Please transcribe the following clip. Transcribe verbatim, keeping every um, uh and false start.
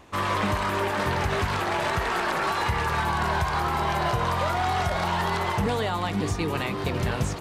Really, all I can see when I came downstairs.